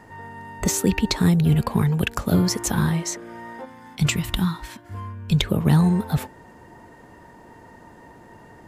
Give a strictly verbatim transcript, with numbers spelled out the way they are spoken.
the sleepy time unicorn would close its eyes and drift off into a realm of